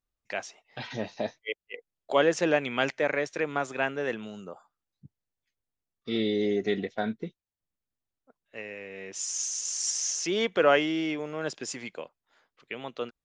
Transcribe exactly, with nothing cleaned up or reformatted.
casi. Eh, ¿Cuál es el animal terrestre más grande del mundo? ¿El elefante? Eh, sí, pero hay uno en específico, porque hay un montón